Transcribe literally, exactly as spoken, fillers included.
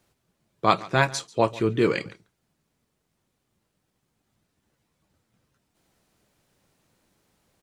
But that's what you're doing.